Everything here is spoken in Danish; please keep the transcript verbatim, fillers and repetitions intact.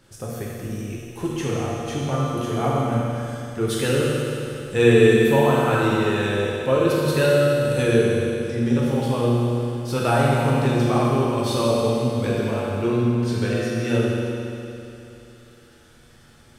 Så fik de Kuchulava, Chuban Kuchulava, man blev skadet. Øh, foran har de øh, Bøjlesen skadet øh, i midterforsvaret, så der er egentlig kun Dennis Barbo, og så unge Valdemar Lund tilbage, så de havde